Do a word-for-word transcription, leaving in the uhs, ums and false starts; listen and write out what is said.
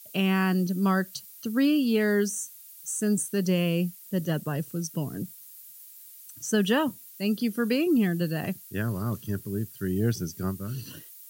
and marked three years since the day the Dead Life was born. So, Joe, thank you for being here today. Yeah, wow. Can't believe three years has gone by.